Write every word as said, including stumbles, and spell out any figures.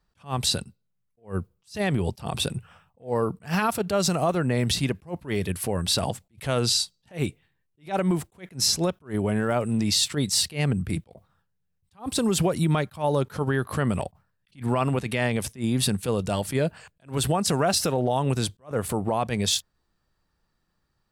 Thompson or Samuel Thompson or half a dozen other names he'd appropriated for himself because, hey, you got to move quick and slippery when you're out in these streets scamming people. Thompson was what you might call a career criminal. He'd run with a gang of thieves in Philadelphia and was once arrested along with his brother for robbing a store.